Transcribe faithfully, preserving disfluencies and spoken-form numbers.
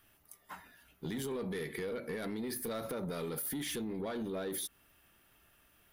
L'isola Baker è amministrata dal Fish and Wildlife